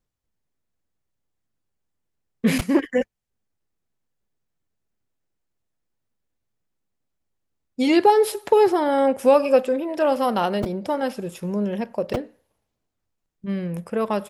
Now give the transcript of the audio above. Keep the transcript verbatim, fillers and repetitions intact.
일반 슈퍼에서는 구하기가 좀 힘들어서 나는 인터넷으로 주문을 했거든. 음, 그래가지고